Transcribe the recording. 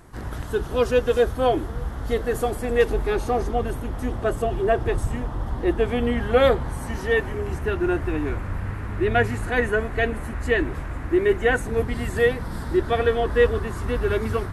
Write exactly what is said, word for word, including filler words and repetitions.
Ce projet de réforme, qui était censé n'être qu'un changement de structure passant inaperçu, est devenu le sujet du ministère de l'Intérieur. Les magistrats et les avocats nous soutiennent, les médias sont mobilisés, les parlementaires ont décidé de la mise en place.